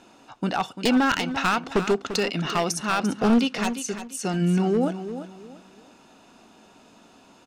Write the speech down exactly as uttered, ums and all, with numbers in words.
Und auch immer ein paar Produkte im Haus haben, um die Katze zur Not